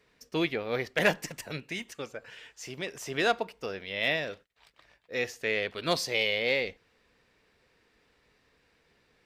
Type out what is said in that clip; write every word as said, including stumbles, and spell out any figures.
es tuyo, oye, espérate tantito, o sea, sí me, sí me da un poquito de miedo. Este, pues no sé.